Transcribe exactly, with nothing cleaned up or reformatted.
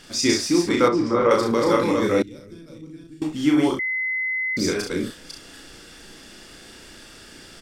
всех сил пытаться набрать оборону, вероятно, его смерть.